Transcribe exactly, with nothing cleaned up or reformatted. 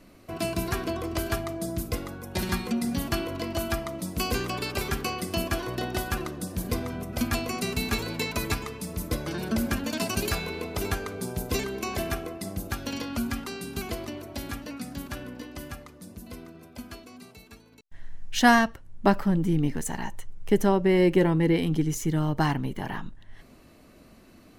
شب با کندی می گذرد. کتاب گرامر انگلیسی را بر می دارم.